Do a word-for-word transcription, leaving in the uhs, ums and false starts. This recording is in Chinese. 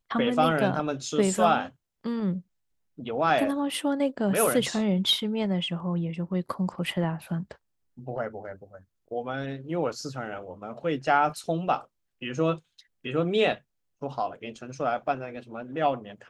他北们那方人他个们吃北方，蒜嗯，以外，跟他们说那个没有人吃。四川人吃面的时候也是会空口吃大蒜的。不会不会不会，我们因为我是四川人，我们会加葱吧，比如说比如说面煮好了，给你盛出来，拌在那个什么料里面